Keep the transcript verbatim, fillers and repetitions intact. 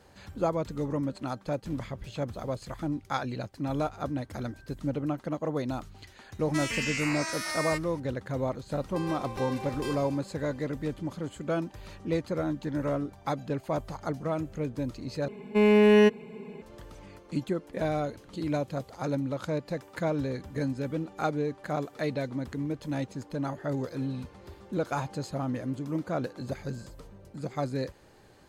بزعبات قبرهم متنعتاتن بحفشة بزعبات سرحان أعليلاتنا لا أبناء كلام حتت مدبنا كنا قربينا لو هنا تجدنا تقبلوا قال كبار ساتهم أبون برلولا ومسجا قربية مخرج السودان ليتران جنرال عبد الفتاح البرهان بريزيدنت إيسات ኢትዮጵያ ኪላታት ዓለም ለኸ ተካል ገንዘብን ኣብ ካል ኣይዳግ መግመት ናይቲ ዝተናውሐ ውዕል ልቃሕ ተሰማሚዕም ዝብሉን ካል ዝሕዝ ዝሓዘ